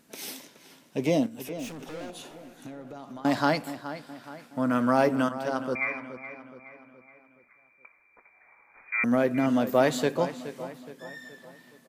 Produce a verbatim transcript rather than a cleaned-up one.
Again, fiction poles, they're about my height when I'm riding on top of, I'm riding on my bicycle.